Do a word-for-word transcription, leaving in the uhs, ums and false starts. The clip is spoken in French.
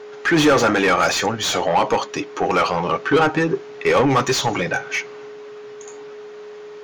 Plusieurs améliorations lui seront apportées pour le rendre plus rapide et augmenter son blindage.